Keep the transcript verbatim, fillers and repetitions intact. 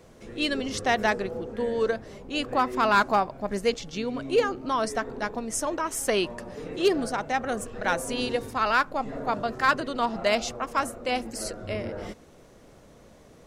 ir no Ministério da Agricultura, ir com a, falar com a, com a presidente Dilma e a, nós da, da comissão da SEICA, irmos até Brasília, falar com a, com a bancada do Nordeste para fazer ter... É,